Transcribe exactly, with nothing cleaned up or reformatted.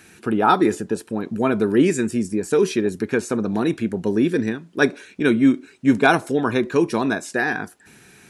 pretty obvious at this point. One of the reasons he's the associate is because some of the money people believe in him. Like, you know, you, you've got a former head coach on that staff.